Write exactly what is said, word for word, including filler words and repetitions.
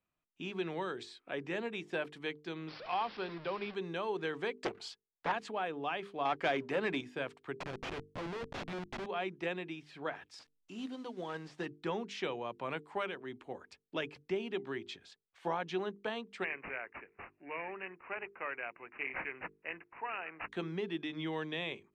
Even worse, identity theft victims often don't even know they're victims. That's why LifeLock Identity Theft Protection alerts you to identity threats, even the ones that don't show up on a credit report, like data breaches, fraudulent bank transactions, loan and credit card applications, and crimes committed in your name.